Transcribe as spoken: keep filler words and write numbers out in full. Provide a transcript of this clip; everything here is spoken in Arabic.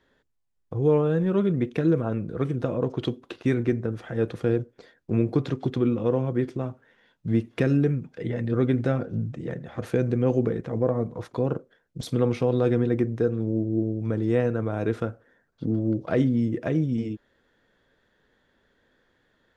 هو يعني راجل بيتكلم عن الراجل ده قرا كتب كتير جدا في حياته، فاهم؟ ومن كتر الكتب اللي قراها بيطلع بيتكلم. يعني الراجل ده يعني حرفيا دماغه بقت عبارة عن أفكار بسم الله ما شاء الله جميلة جدا ومليانة معرفة. وأي أي